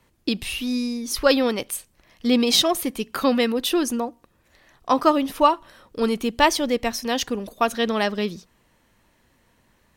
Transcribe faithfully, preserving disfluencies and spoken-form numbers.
Et puis, soyons honnêtes, les méchants c'était quand même autre chose, non ? Encore une fois, on n'était pas sur des personnages que l'on croiserait dans la vraie vie.